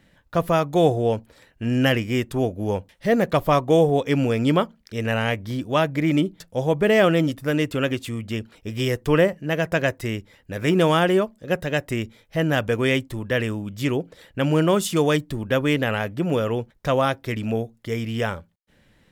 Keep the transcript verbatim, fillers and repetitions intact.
Kaba ngohwo na rigitwo guo. Hena kaba ngohwo imwe ngima ina rangi wa green, oho mbere yayo nĩ nyitithanĩtio na gĩcunjĩ gĩetũre na gatagati, na thĩinĩ warĩo gatagati hena mbegũ ya itunda rĩu njirũ, na mwena ũcio wa itunda wĩna rangi mwerũ ta wa kĩrimũ kĩa iria.